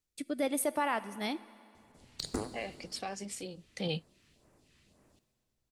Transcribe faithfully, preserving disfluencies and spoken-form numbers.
Tipo, deles separados, né? É, o que eles fazem sim, tem.